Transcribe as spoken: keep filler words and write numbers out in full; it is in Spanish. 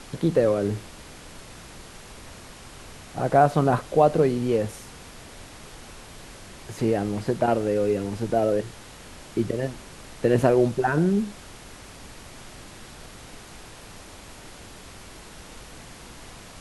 Quita igual. Acá son las cuatro y diez. Sí, almorcé tarde hoy, almorcé tarde. ¿Y tenés, tenés algún plan?